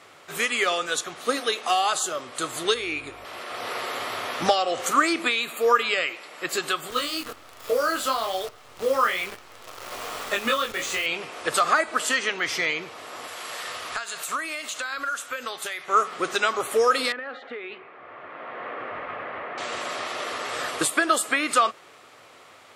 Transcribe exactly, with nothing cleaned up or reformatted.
Video in this completely awesome DeVlieg Model three B forty-eight. It's a DeVlieg horizontal boring and milling machine. It's a high precision machine. Has a three inch diameter spindle taper with the number forty N S T. The spindle speeds on